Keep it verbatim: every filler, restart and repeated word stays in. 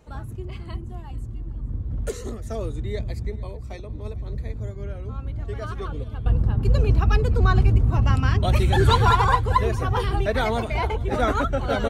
Baskin রবিন্সৰ ice cream খাব চাও যদি আইসক্রিম পাও খাই লম নহলে পান খাই খৰা কৰে আৰু ঠিক আছে দিও মিঠা পান খাম কিন্তু মিঠা পানটো তোমালকে দেখুৱাবা আমাক ঠিক আছে এটা আমাৰ এটা